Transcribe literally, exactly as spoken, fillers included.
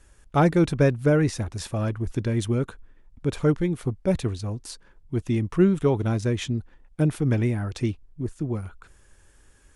I go to bed very satisfied with the day's work, but hoping for better results with the improved organisation and familiarity with the work.